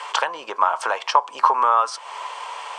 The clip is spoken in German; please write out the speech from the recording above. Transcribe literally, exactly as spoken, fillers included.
Trendy, gib mal vielleicht Shop, E-Commerce.